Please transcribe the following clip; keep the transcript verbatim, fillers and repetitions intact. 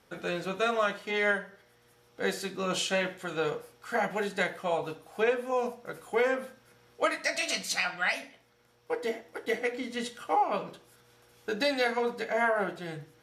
things. But then like here, basically a shape for the crap. What is that called? A quivel? A quiv? What? That doesn't sound right. What the what the heck is this called? The thing that holds the arrows in.